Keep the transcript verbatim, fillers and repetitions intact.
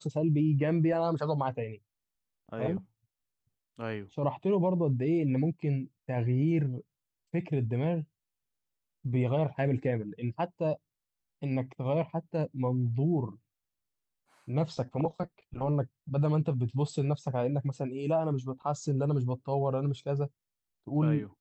سلبي جنبي انا مش عايز اقعد معاه تاني. ايوه. فاهم؟ ايوه. شرحت له برضه قد ايه ان ممكن تغيير فكر الدماغ بيغير الحياه بالكامل، ان حتى انك تغير حتى منظور نفسك في مخك، اللي هو انك بدل ما انت بتبص لنفسك على انك مثلا ايه، لا انا مش بتحسن، لا انا مش بتطور، انا مش كذا، تقول ايوه.